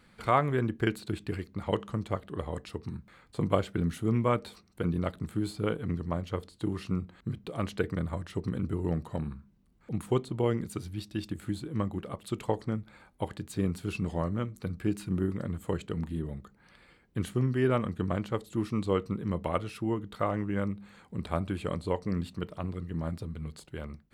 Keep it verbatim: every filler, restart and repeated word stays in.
Getragen werden die Pilze durch direkten Hautkontakt oder Hautschuppen, zum Beispiel im Schwimmbad, wenn die nackten Füße im Gemeinschaftsduschen mit ansteckenden Hautschuppen in Berührung kommen. Um vorzubeugen, ist es wichtig, die Füße immer gut abzutrocknen, auch die Zehenzwischenräume, denn Pilze mögen eine feuchte Umgebung. In Schwimmbädern und Gemeinschaftsduschen sollten immer Badeschuhe getragen werden und Handtücher und Socken nicht mit anderen gemeinsam benutzt werden.